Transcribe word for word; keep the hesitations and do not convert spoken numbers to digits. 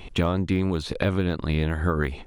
John Dean was evidently in a hurry.